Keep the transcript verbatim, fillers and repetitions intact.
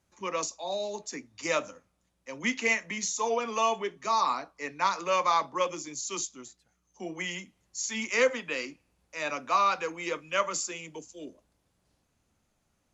put us all together. And we can't be so in love with God and not love our brothers and sisters who we see every day and a God that we have never seen before.